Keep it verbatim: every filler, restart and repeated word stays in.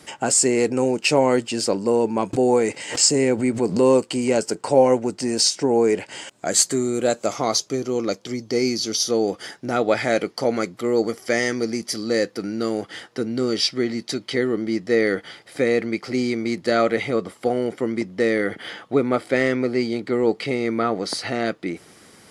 I said no charges, I love my boy. Said we were lucky as the car was destroyed. I stood at the hospital like three days or so. Now I had to call my girl and family to let them know. The nurse really took care of me there. Fed me, cleaned me down, and held the phone for me there. When my family and girl came, I was happy.